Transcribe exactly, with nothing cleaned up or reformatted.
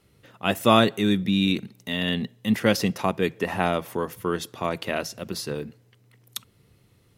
I thought it would be an interesting topic to have for a first podcast episode.